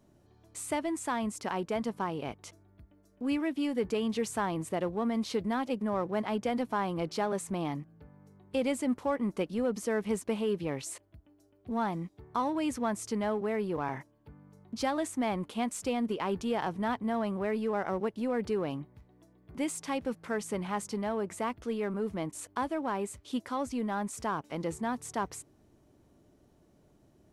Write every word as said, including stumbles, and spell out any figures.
seven signs to identify it. We review the danger signs that a woman should not ignore when identifying a jealous man. It is important that you observe his behaviors. one. Always wants to know where you are. Jealous men can't stand the idea of not knowing where you are or what you are doing. This type of person has to know exactly your movements, otherwise, he calls you non-stop and does not stop.